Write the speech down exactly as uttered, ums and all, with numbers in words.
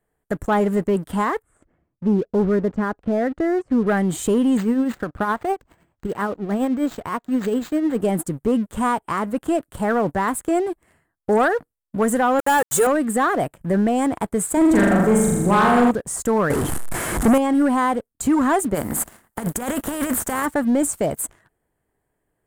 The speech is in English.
The plight of the big cats, the over-the-top characters who run shady zoos for profit, the outlandish accusations against big cat advocate Carol Baskin? Or was it all about Joe Exotic, the man at the center of this wild story? The man who had two husbands, a dedicated staff of misfits,